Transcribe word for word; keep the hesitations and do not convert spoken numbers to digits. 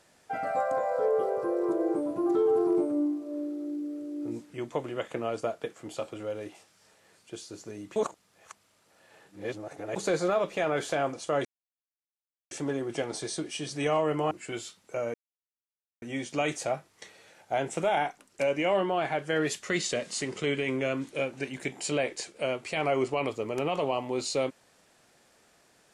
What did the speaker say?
And you'll probably recognise that bit from Supper's Ready, just as the... Also, there's another piano sound that's very familiar with Genesis, which is the R M I, which was uh, used later. And for that, uh, the R M I had various presets, including um, uh, that you could select. Uh, piano was one of them, and another one was um,